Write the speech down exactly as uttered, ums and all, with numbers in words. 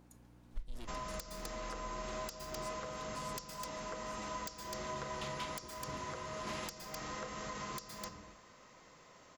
Il est